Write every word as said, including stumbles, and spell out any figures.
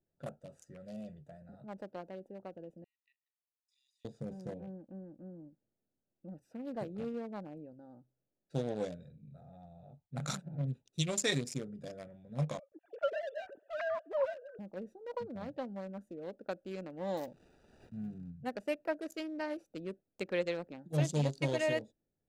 かったっすよねみたいな。まあちょっと当たり強かったですね。そうそうそう。うんうんうんうん。まあそれ以外言いようがないよな。そうやねんな。なんか気のせいですよみたいなのもなんか。なんかそんなことないと思いますよとかっていうのも、うん、なんかせっかく信頼して言ってくれてるわけやん。それって言ってくれる